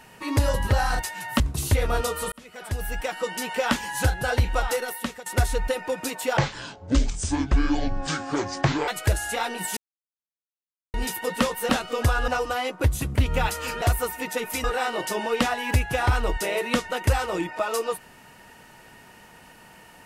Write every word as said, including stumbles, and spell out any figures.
Siemano, co słychać? Muzyka chodnika, żadna lipa, teraz słychać nasze tempo bycia. Bo chcemy oddychać, grać garściami, nic po drodze, ratomanał na em pe trzy plikach. Na zazwyczaj fino rano, to moja liryka, ano period nagrano i palono.